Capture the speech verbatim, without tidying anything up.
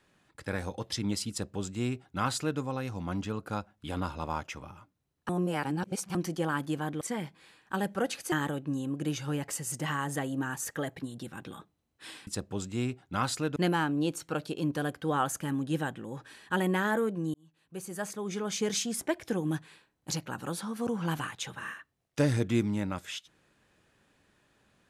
kterého o tři měsíce později následovala jeho manželka Jana Hlaváčová. Jana dělá divadlo, ale proč chce národním, když ho, jak se zdá, zajímá sklepní divadlo? Více později následo... Nemám nic proti intelektuálskému divadlu, ale národní by si zasloužilo širší spektrum, řekla v rozhovoru Hlaváčová. Tehdy mě navštívila.